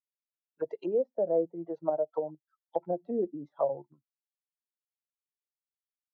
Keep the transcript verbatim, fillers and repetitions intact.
Wurdt de earste reedridersmaraton op natueriis holden.